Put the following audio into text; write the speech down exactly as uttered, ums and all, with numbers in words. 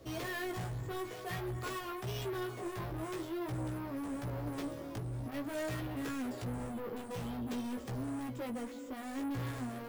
يرى الصف القويم خروجه نظر الرسول إليه ثم تبسما